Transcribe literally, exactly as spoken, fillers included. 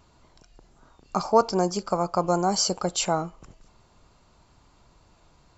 охота на дикого кабана секача